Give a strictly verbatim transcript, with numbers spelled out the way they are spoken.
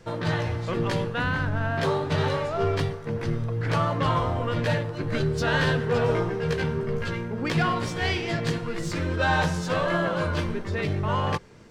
All night. All night. All night. Come on and let the good time roll. We gon' stay here till we soothe our soul. We take on.